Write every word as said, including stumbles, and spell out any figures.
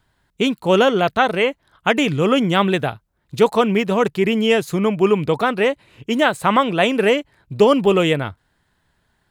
ᱤᱧ ᱠᱚᱞᱟᱨ ᱞᱟᱛᱟᱨ ᱨᱮ ᱟᱹᱰᱤ ᱞᱚᱞᱚᱧ ᱧᱟᱢ ᱞᱮᱫᱟ ᱡᱚᱠᱷᱚᱱ ᱢᱤᱫᱦᱚᱲ ᱠᱤᱨᱤᱧᱤᱭᱟᱹ ᱥᱩᱱᱩᱢᱼᱵᱩᱞᱩᱝ ᱫᱳᱠᱟᱱ ᱨᱮ ᱤᱧᱟᱹᱜ ᱥᱟᱢᱟᱝ ᱞᱟᱭᱤᱱ ᱨᱮᱭ ᱫᱚᱱ ᱵᱚᱞᱚᱭᱮᱱᱟ ᱾